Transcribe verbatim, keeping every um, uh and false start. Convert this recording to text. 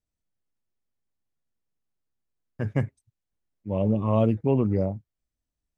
Vallahi harika olur ya.